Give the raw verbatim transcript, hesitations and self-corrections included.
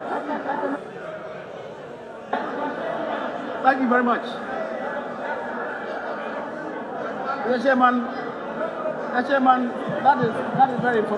Thank you very much. Yes, Chairman. Yes, Chairman. That is that is very important.